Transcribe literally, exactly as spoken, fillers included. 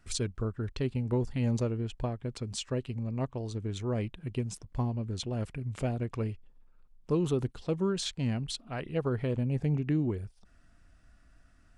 said Perker, taking both hands out of his pockets and striking the knuckles of his right against the palm of his left emphatically. "Those are the cleverest scamps I ever had anything to do with."